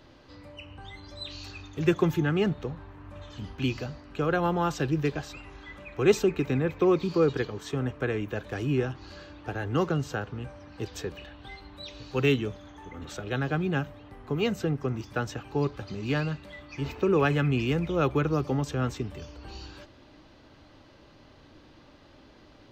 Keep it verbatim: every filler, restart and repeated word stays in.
El desconfinamiento implica que ahora vamos a salir de casa. Por eso hay que tener todo tipo de precauciones para evitar caídas, para no cansarme, etcétera. Por ello, cuando salgan a caminar, comiencen con distancias cortas, medianas, y esto lo vayan midiendo de acuerdo a cómo se van sintiendo.